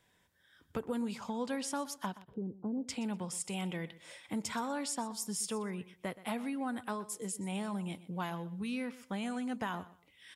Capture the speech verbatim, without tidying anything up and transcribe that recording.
But when we hold ourselves up to an unattainable standard and tell ourselves the story that everyone else is nailing it while we're flailing about,